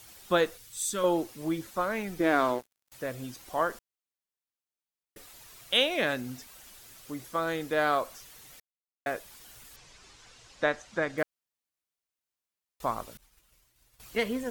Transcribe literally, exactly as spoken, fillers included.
But, so, we find out that he's part, and we find out that that's that guy's father. Yeah, he's a